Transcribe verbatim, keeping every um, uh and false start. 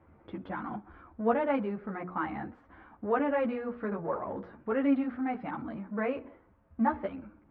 YouTube channel? What did I do for my clients? What did I do for the world? What did I do for my family, right? Nothing.